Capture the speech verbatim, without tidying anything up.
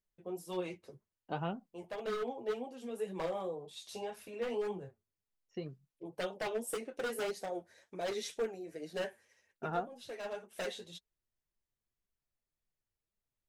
com dezoito. Aham. Então nenhum, nenhum dos meus irmãos tinha filho ainda. Sim. Então estavam sempre presentes, estavam mais disponíveis, né? Então Aham. quando chegava a festa de